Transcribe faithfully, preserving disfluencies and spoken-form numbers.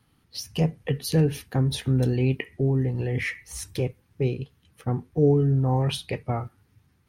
Skep itself comes from the Late Old English "skeppe", from Old Norse "skeppa".